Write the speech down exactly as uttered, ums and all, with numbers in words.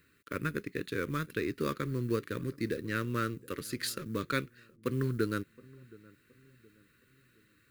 Karena ketika cewek matre itu akan membuat kamu tidak nyaman, tersiksa, bahkan penuh dengan